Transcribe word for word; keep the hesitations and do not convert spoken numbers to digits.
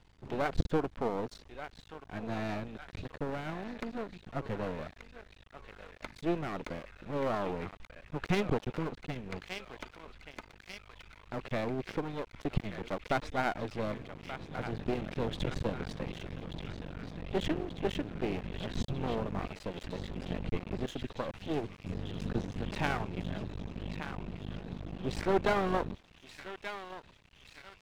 Do that to sort of pause, and then click around. Okay, there we are. Zoom out a bit. Where are we? Oh, Cambridge. I thought it was Cambridge. Okay, we're coming up to Cambridge. I'll class that as um as as being close to a service station. There should there should be a small amount of service stations near Cambridge. There should be quite a few because it's the town, you know. Town. We slow down a lot. We slow down a lot.